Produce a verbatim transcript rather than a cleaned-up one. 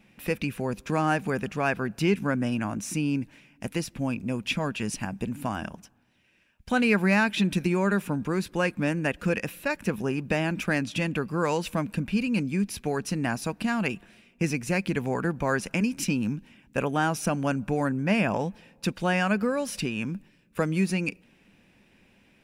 fifty-fourth Drive, where the driver did remain on scene. At this point, no charges have been filed. Plenty of reaction to the order from Bruce Blakeman that could effectively ban transgender girls from competing in youth sports in Nassau County. His executive order bars any team that allows someone born male to play on a girls' team from using